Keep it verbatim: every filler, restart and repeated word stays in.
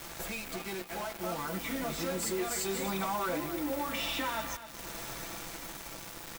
heat to get it quite warm. You can see it sizzling already. More shots.